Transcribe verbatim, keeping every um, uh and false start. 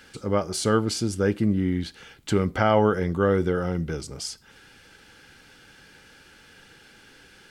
about the services they can use to empower and grow their own business.